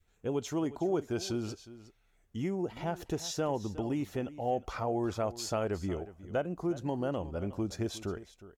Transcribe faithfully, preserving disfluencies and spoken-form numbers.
And what's really cool with this is you have to sell the belief in all powers outside of you. That includes momentum. That includes history.